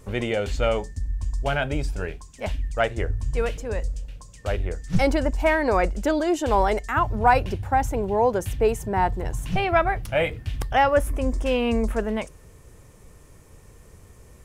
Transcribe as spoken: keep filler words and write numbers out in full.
videos, so why not these three? Yeah. Right here. Do it to it. Right here. Enter the paranoid, delusional, and outright depressing world of space madness. Hey, Robert. Hey. I was thinking for the next